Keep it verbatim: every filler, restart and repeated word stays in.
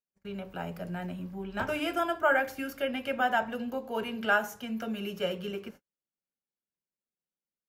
Sunscreen apply करना नहीं भूलना। तो ये दोनों प्रोडक्ट्स यूज करने के बाद आप लोगों को कोरियन ग्लास स्किन तो मिल ही जाएगी, लेकिन